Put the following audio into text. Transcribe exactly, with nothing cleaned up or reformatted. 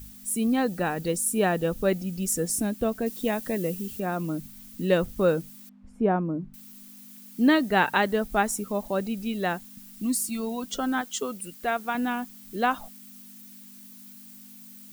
si nye ga ɖe sia ɖe ƒe ɖiɖi sesẽtɔ kekeake le xexea me le ƒe sia me. Ne ga aɖe ƒe asixɔxɔ ɖiɖi la, nu siwo wotsɔna tso duta vana la